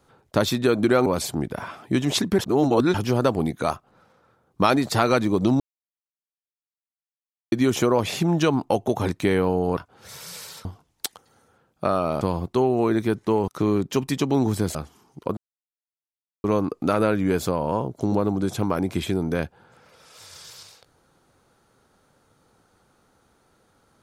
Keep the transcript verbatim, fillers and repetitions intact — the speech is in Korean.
다시 저 노래한 것 같습니다. 요즘 실패 너무 뭐를 자주 하다 보니까 많이 작아지고 눈물 라디오쇼로 힘 좀 얻고 갈게요. 아, 또, 또 이렇게 또 그 좁디 좁은 곳에서 그런 나날을 위해서 공부하는 분들이 참 많이 계시는데